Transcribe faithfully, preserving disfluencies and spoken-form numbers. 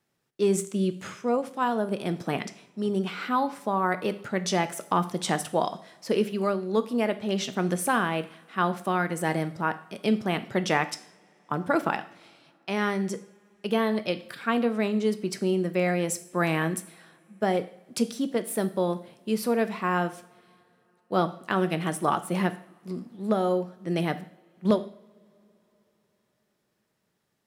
is the profile of the implant, meaning how far it projects off the chest wall. So if you are looking at a patient from the side, how far does that implant implant project on profile? And again, it kind of ranges between the various brands, but to keep it simple, you sort of have, well, Allergan has lots. They have low, then they have low,